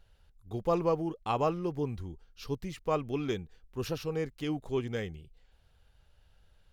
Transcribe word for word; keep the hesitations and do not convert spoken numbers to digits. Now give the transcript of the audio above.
গোপালবাবুর আবাল্য বন্ধু সতীশ পাল বললেন, প্রশাসনের কেউ খোঁজ নেয়নি